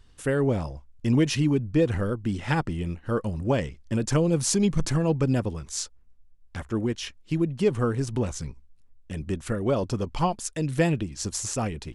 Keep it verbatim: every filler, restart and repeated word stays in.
farewell, in which he would bid her be happy in her own way, in a tone of semi-paternal benevolence, after which he would give her his blessing, and bid farewell to the pomps and vanities of society.